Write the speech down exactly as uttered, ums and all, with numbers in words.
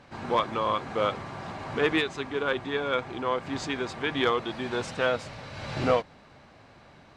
whatnot, but maybe it's a good idea, you know, if you see this video, to do this test, you know,